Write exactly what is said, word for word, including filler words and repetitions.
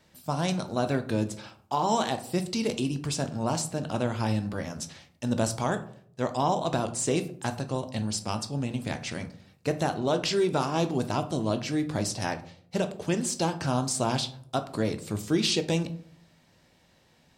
fine leather goods, all at fifty to eighty percent less than other high-end brands. And the best part? They're all about safe, ethical, and responsible manufacturing. Get that luxury vibe without the luxury price tag. Hit up quince.com slash upgrade for free shipping